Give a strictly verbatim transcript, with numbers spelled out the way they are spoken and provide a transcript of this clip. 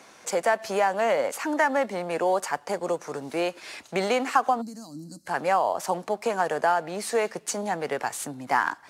제자 B양을 상담을 빌미로 자택으로 부른 뒤 밀린 학원비를 언급하며 성폭행하려다 미수에 그친 혐의를 받습니다.